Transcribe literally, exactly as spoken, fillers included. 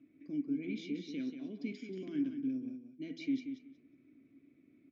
Konkurrinsje sil altyd folleinich bliuwe, net tsjin